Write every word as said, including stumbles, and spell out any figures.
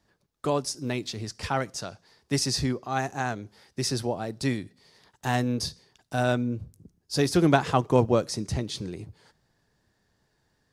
God's nature, his character. This is who I am. This is what I do. And um, so he's talking about how God works intentionally.